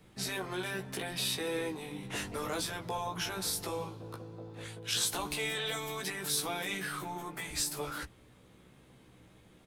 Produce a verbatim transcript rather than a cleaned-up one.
землетрясений. Но разве Бог жесток? Жестокие люди в своих убийствах.